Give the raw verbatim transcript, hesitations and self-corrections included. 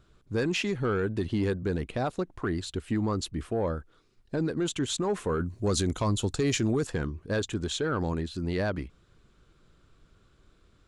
Then she heard that he had been a Catholic priest a few months before, and that Mister Snowford was in consultation with him as to the ceremonies in the abbey.